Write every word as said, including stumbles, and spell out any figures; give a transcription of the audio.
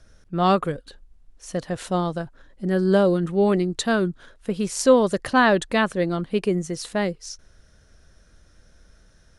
"Margaret," said her father, in a low and warning tone, for he saw the cloud gathering on Higgins's face.